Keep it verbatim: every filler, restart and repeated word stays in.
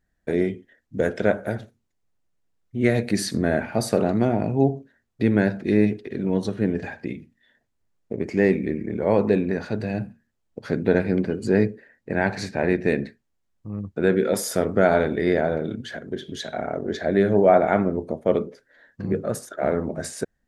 إيه، بترقى، يعكس ما حصل معه لما إيه الموظفين اللي تحتيه. فبتلاقي ال- ال- العقدة اللي أخدها، واخد بالك أنت إزاي، انعكست عليه تاني. مم. فده بيأثر بقى على الإيه، على ال- مش مش مش ع- مش عليه هو، على عمله كفرد. ده مم. بيأثر على المؤسسة.